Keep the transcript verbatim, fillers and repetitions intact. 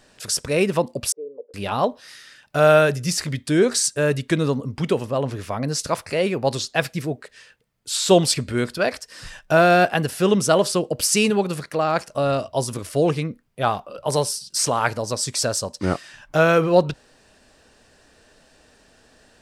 Het verspreiden van obscene materiaal. Uh, die distributeurs uh, die kunnen dan een boete of wel een vervangenisstraf krijgen, wat dus effectief ook soms gebeurd werd. Uh, en de film zelf zou obscene worden verklaard uh, als de vervolging, ja, als dat slaagde, als dat succes had. Ja. Uh, wat